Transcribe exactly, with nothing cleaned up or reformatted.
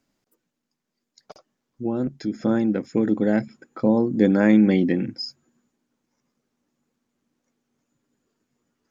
Want to find a photograph called The Nine Maidens.